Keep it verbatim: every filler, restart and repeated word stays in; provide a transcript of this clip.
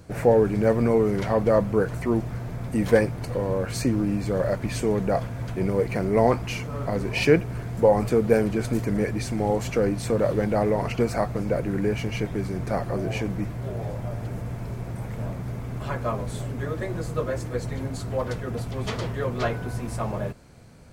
Forward, you never know how that breakthrough event or series or episode that you know it can launch as it should. But until then, we just need to make the small strides so that when that launch does happen, that the relationship is intact as it should be. Hi Carlos, do you think this is the best West Indian squad at your disposal, or do you like to see someone else?